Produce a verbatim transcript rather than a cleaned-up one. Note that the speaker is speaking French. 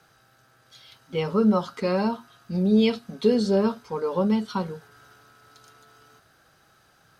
Des remorqueurs mirent deux heures pour le remettre à l'eau.